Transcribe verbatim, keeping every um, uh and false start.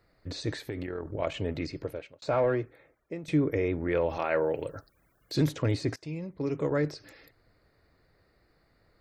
six-figure Washington, D C professional salary into a real high roller. Since twenty sixteen, Politico writes,